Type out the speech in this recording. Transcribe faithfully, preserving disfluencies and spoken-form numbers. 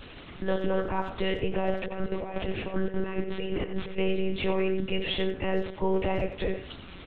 Not long after, he got an award from the magazine and stayed enjoying Gibson as co-director.